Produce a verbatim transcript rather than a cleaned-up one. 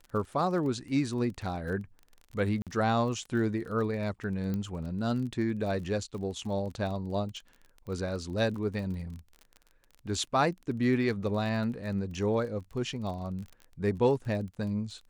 Her father was easily tired, but he drowsed through the early afternoons when a none too digestible small-town lunch was as lead within him. Despite the beauty of the land and the joy of pushing on, they both had things